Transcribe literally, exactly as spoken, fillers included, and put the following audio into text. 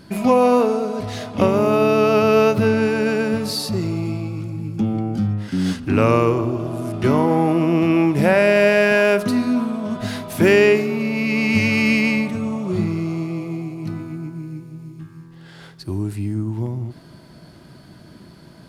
What others say, love don't have to fade away. So if you want